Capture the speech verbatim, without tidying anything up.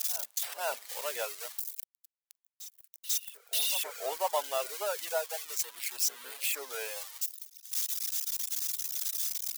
He, he, ona geleceğim. O, zaman, o zamanlarda da iradenle savaşıyorsun. Bir şey oluyor yani.